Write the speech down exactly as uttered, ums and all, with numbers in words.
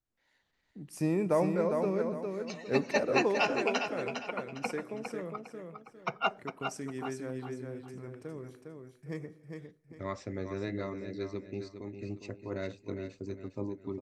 Sim, dá um Sim, dá um belo doido. Eu quero a louca mesmo, cara. Cara, não sei como que eu, que eu consegui beijar a Disney até hoje. Até hoje. Nossa, mas é legal, né? Às vezes eu penso como que a gente tinha coragem também de fazer tanta loucura